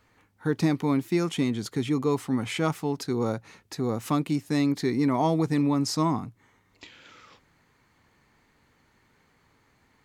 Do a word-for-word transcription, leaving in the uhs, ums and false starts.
her tempo and feel changes, because you'll go from a shuffle to a to a funky thing to, you know, all within one song.